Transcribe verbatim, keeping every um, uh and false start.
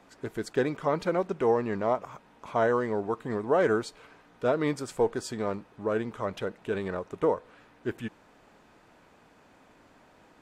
If it's getting content out the door and you're not hiring or working with writers, that means it's focusing on writing content, getting it out the door. If you